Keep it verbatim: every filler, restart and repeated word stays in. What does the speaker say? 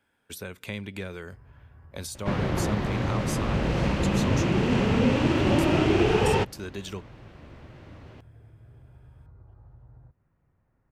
that have came together and started something outside of social media to the digital